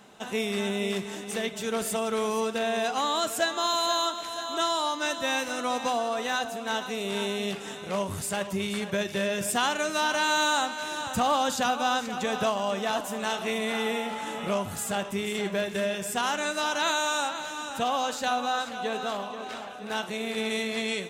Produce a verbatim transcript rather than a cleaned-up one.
ذکر و سرود آسمان نام دل رو باید نقی رخصتی بده سرورم تا شبم جدایت نقی رخصتی بده سرورم تا شبم جدا نقی